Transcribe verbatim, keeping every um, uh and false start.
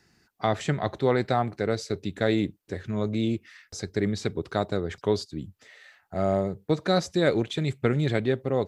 a všem aktualitám, které se týkají technologií, se kterými se potkáte ve školství. Podcast je určený v první řadě pro